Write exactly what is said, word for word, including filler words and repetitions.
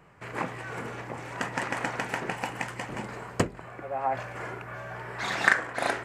Давай.